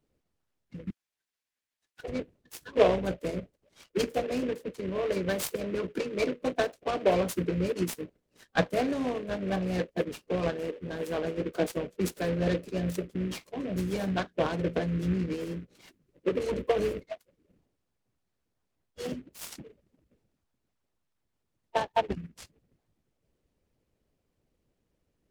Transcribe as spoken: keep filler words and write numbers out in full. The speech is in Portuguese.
Futebol até. E também no futevôlei vai ser meu primeiro contato com a bola, primeiríssimo. Até no, na, na minha época de escola, né, nas aulas de educação física, eu era criança que me escondia na quadra para ninguém me ver. Todo mundo corria. Exatamente.